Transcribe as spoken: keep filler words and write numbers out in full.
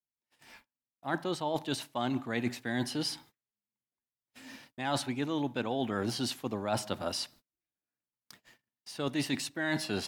Aren't those all just fun, great experiences? Now, as we get a little bit older, this is for the rest of us. So these experiences,